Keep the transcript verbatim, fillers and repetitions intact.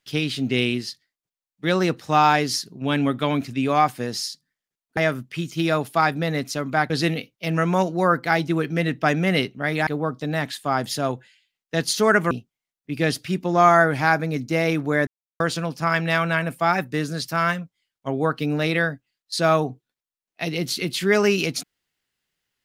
vacation days really applies when we're going to the office. I have a P T O five minutes. I'm back. Because in, in remote work, I do it minute by minute, right? I can work the next five. So that's sort of a, because people are having a day where personal time now, nine to five, business time, or working later. So it's, it's really, it's